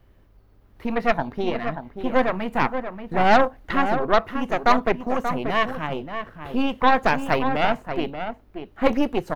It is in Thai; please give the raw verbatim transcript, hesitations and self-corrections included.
ที่ไม่ใช่ของพี่นะพี่ก็จะไม่จับแล้วถ้าสมมติว่าพี่จะต้องไปพูดใส่หน้าใครพี่ก็จะใส่แมสปิดให้พี่ปิด